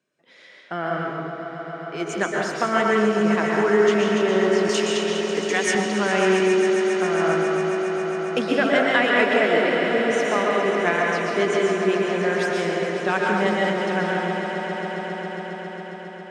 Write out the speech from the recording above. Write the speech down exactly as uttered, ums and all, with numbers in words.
Um, it's not responding, you have order changes, you change the dressing type, um, you know, and I, I get it, things fall through the cracks, you're busy, you're being a nurse, document it, determine